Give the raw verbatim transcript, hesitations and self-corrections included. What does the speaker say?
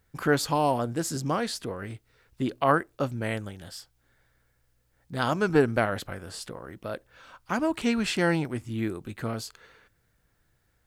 Chris Hall, and this is my story, The Art of Manliness. Now, I'm a bit embarrassed by this story, but I'm okay with sharing it with you because